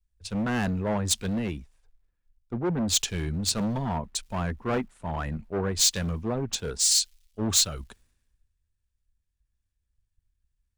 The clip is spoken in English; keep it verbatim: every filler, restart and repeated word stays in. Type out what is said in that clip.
that a man lies beneath, the women's tombs are marked by a grapevine or a stem of lotus, also